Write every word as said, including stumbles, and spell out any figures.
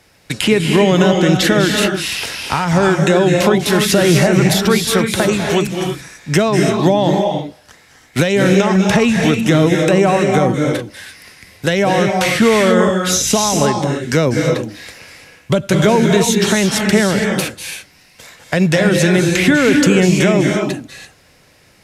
A kid growing up in church, I heard the old preacher say, heaven's streets are paved with gold. Wrong. They are not paved with gold, they are gold. They are pure, solid gold. But the gold is transparent, and there's an impurity in gold.